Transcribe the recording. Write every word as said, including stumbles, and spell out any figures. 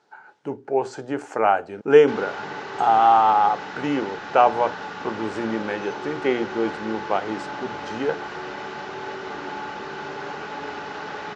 do posto de Frade. Lembra, a Prio estava produzindo em média trinta e dois mil barris por dia,